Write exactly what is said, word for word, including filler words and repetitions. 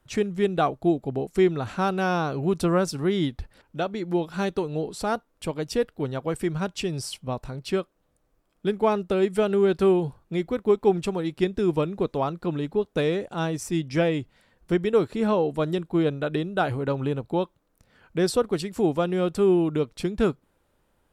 chuyên viên đạo cụ của bộ phim là Hannah Gutierrez-Reed, đã bị buộc hai tội ngộ sát cho cái chết của nhà quay phim Hutchins vào tháng trước. Liên quan tới Vanuatu, nghị quyết cuối cùng trong một ý kiến tư vấn của Tòa án Công lý Quốc tế I C J về biến đổi khí hậu và nhân quyền đã đến Đại hội đồng Liên Hợp Quốc. Đề xuất của chính phủ Vanuatu được chứng thực.